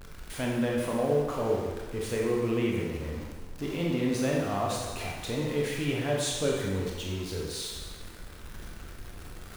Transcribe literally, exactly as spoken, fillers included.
fend them from all cold if they will believe in him. The Indians then asked the captain if he had spoken with Jesus.